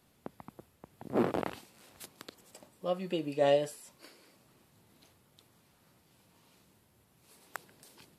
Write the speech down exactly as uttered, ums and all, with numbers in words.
Love you, baby guys.